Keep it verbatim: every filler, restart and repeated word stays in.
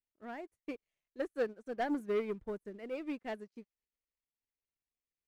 right? Listen, Saddam is very important, and every Kaizer Chief